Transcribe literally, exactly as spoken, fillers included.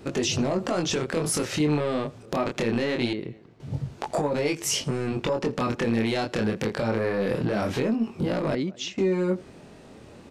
Deci în alta încercăm să fim partenerii corecți în toate parteneriatele pe care le avem, iar aici